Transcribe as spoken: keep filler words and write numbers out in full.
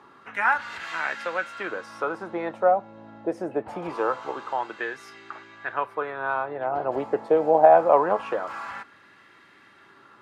Got? Alright, so let's do this. So this is the intro. This is the teaser, what we call in the biz. And hopefully in a, you know, in a week or two we'll have a real show.